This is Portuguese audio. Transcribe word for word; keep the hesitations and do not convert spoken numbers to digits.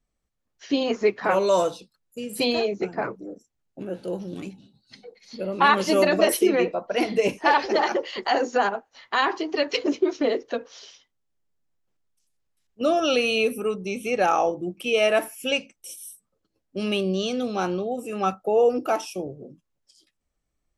Física. Biológica. Física. Física. Ai, Deus, como eu tô ruim. Pelo menos arte e entretenimento. Para aprender. Exato. Arte e entretenimento. No livro de Ziraldo, o que era Flicts? Um menino, uma nuvem, uma cor, um cachorro.